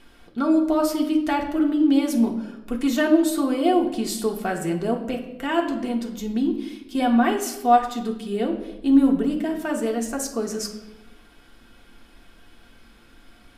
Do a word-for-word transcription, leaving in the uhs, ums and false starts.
Não o posso evitar por mim mesmo, porque já não sou eu que estou fazendo, é o pecado dentro de mim que é mais forte do que eu e me obriga a fazer essas coisas.